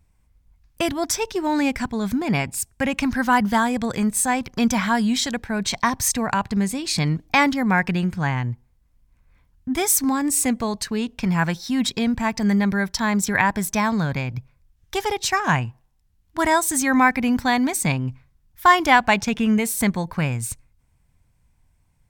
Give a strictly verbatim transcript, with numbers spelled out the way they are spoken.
It will take you only a couple of minutes, but it can provide valuable insight into how you should approach App Store optimization and your marketing plan. This one simple tweak can have a huge impact on the number of times your app is downloaded. Give it a try. What else is your marketing plan missing? Find out by taking this simple quiz.